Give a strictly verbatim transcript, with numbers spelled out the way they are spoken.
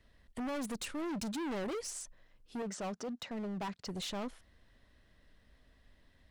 And there's the tree, did you notice? He exulted, turning back to the shelf.